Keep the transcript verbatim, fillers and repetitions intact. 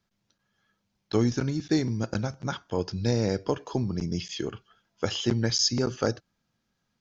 Doeddwn i ddim yn adnabod neb o'r cwmni neithiwr, felly wnes i yfed.